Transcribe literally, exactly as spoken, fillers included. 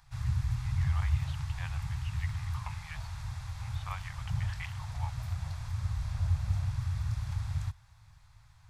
یه جورایی حس میکردم به چیزی که میخوام میرسم. اون سال یه رتبه خیلی خوب بود.